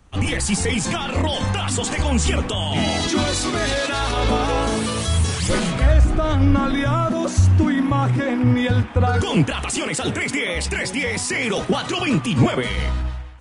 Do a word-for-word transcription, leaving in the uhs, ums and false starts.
dieciséis garrotazos de concierto. Yo esperaba. Están aliados tu imagen y el trago. Contrataciones al tres diez, tres diez, cero cuatro veintinueve.